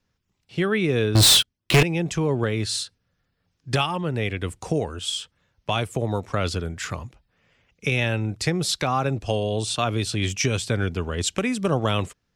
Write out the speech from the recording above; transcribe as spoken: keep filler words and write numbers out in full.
Here he is getting into a race dominated, of course, by former President Trump. And Tim Scott in polls, obviously, has just entered the race, but he's been around